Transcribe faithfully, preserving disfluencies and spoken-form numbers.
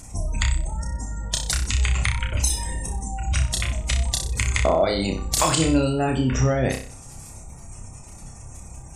Oh, you fucking laggy prick.